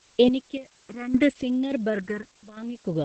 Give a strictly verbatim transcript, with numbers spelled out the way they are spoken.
എനിക്ക് രണ്ട് singer burger വാങ്ങിക്കുക